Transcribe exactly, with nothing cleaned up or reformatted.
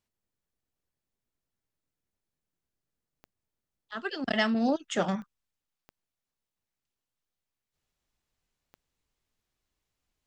Ah, pero no era mucho.